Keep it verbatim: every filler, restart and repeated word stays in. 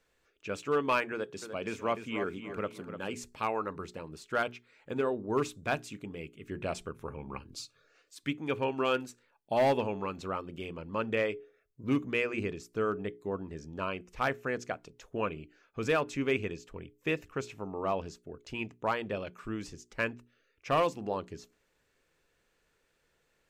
Just a reminder that despite his rough year, he can put up some nice power numbers down the stretch, and there are worse bets you can make if you're desperate for home runs. Speaking of home runs, all the home runs around the game on Monday. Luke Maile hit his third, Nick Gordon his ninth, Ty France got to twenty, Jose Altuve hit his twenty-fifth, Christopher Morel his fourteenth, Brian De La Cruz his tenth, Charles LeBlanc his